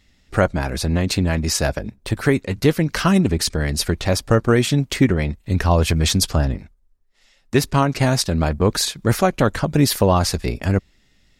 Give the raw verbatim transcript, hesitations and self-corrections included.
Prep Matters in nineteen ninety-seven to create a different kind of experience for test preparation, tutoring, and college admissions planning. This podcast and my books reflect our company's philosophy and